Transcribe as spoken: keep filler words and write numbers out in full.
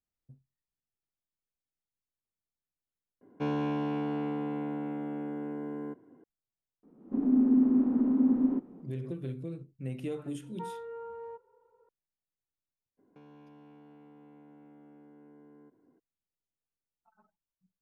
बिल्कुल बिल्कुल, नेकिया पूछ पूछ।